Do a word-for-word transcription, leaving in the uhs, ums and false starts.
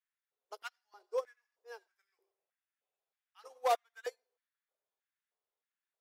dhaqan waan doonayno inaan bedelno anigu waa bedelay